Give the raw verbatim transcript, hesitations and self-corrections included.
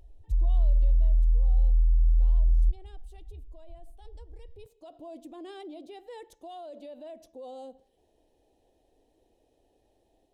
Dzieweczko, w karczmie naprzeciwko jest tam dobre piwko, pójdź bananie, dzieweczko, dzieweczko.